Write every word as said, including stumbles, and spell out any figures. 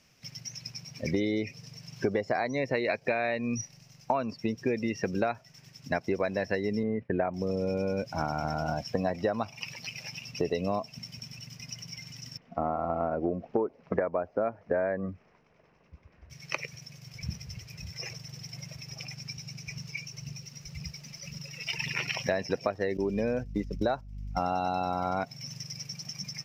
Jadi kebiasaannya saya akan on speaker di sebelah napi pandang saya ni selama aa, setengah jam lah. Saya tengok aa, rumput dah basah dan dan selepas saya guna di sebelah aa,